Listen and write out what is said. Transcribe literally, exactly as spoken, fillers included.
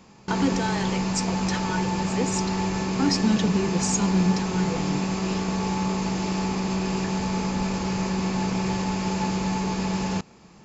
Other dialects of Thai exist, most notably the Southern Thai language.